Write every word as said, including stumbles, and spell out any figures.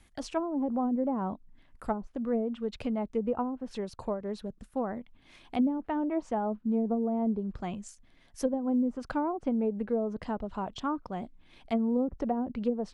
Estralla had wandered out, crossed the bridge which connected the officers' quarters with the fort, and now found herself near the landing place, so that when Missus Carleton made the girls a cup of hot chocolate and looked about to give